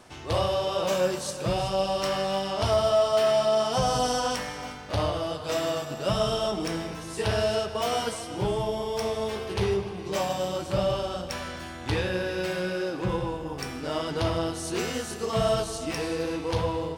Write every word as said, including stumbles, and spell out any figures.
Войска, а когда мы все посмотрим в глаза Его, на нас из глаз Его